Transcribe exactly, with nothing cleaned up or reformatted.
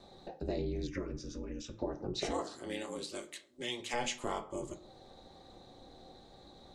they use drugs as a way to support themselves. Sure. I mean, it was the main cash crop of